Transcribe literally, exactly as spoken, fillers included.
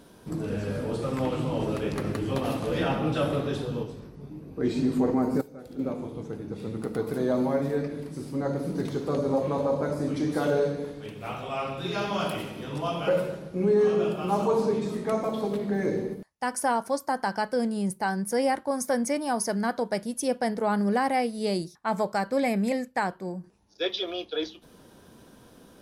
Atunci a plătește toți. Păi și informația asta când a fost oferită? Pentru că pe trei ianuarie se spunea că sunt exceptați de la plata taxei cei care... Păi dacă la întâi ianuarie, el nu avea... Nu e, n-a fost specificat absolut nicăieri. Taxa a fost atacată în instanță, iar constănțenii au semnat o petiție pentru anularea ei. Avocatul Emil Tatu. zece mii trei sute